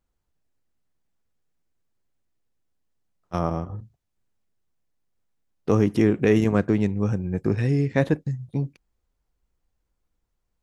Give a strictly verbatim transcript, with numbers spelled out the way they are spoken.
Ờ, tôi thì chưa được đi nhưng mà tôi nhìn qua hình này tôi thấy khá thích.